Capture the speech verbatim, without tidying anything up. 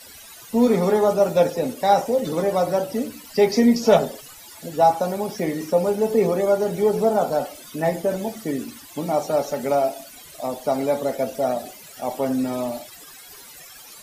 Tour Hiware बाजार दर्शन काय असं हिवरे बाजारची शैक्षणिक सहल. जाताना मग शिर्डी समजलं तर हिवरे बाजार दिवसभर राहतात, नाहीतर मग शिर्डी. म्हणून असा सगळा चांगल्या प्रकारचा आपण